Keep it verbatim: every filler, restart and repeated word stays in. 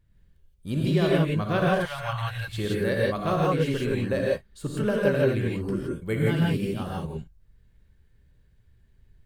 இந்தியாவின் மகாராஷ்டிரா மாநிலத்தைச் சேர்ந்த மகாபலேஸ்வரில் உள்ள சுற்றுலா தலங்களில் ஒன்று வெண்ணாய் ஏரி ஆகும்.